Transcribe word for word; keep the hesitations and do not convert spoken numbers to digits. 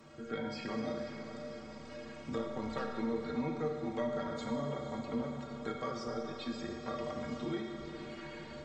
pensionare. Dar contractul meu de muncă cu Banca Națională a continuat pe baza deciziei Parlamentului